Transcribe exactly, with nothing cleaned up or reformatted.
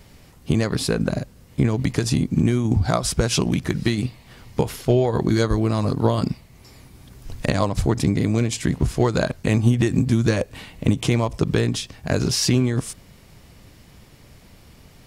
He never said that, you know, because he knew how special we could be before we ever went on a run and on a fourteen game winning streak before that. And he didn't do that. And he came off the bench as a senior